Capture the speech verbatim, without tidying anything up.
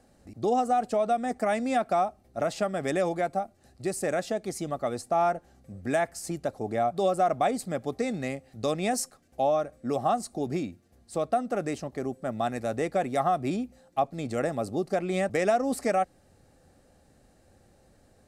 दो हज़ार चौदह में क्राइमिया का रशिया में विलय हो गया था, जिससे रशिया की सीमा का विस्तार ब्लैक सी तक हो गया। दो हज़ार बाईस में पुतिन ने दोनेत्स्क और लुहांस्क को भी स्वतंत्र देशों के रूप में मान्यता देकर यहां भी अपनी जड़ें मजबूत कर ली हैं। बेलारूस के